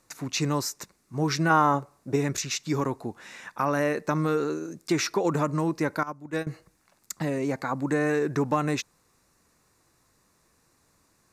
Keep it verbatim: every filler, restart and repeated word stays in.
tvou činnost možná během příštího roku, ale tam těžko odhadnout, jaká bude, jaká bude doba, než